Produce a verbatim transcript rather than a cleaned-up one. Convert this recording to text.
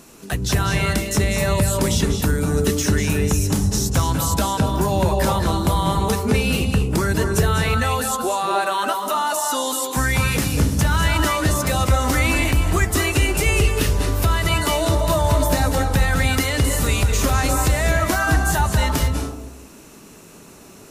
A giant tail swishing through the trees. Stomp, stomp, roar, come along with me. We're the Dino Squad on a fossil spree. Dino discovery, we're digging deep, finding old bones that were buried in sleep. Triceratops.